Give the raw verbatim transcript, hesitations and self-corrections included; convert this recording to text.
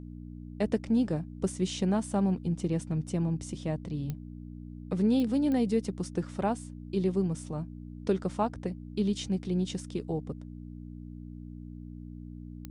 Эта книга посвящена самым интересным темам психиатрии. В ней вы не найдете пустых фраз или вымысла, только факты и личный клинический опыт.